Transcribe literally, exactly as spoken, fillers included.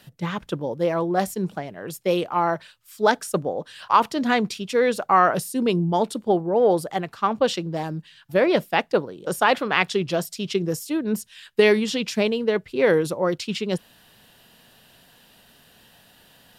adaptable. They are lesson planners. They are flexible. Oftentimes, teachers are assuming multiple roles and accomplishing them very effectively. Aside from actually just teaching the students, they're usually training their peers or teaching a